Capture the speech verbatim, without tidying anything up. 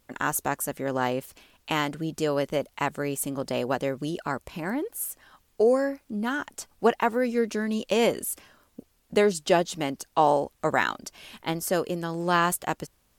aspects of your life, and we deal with it every single day, whether we are parents or not. Whatever your journey is, there's judgment all around. And so in the last episode,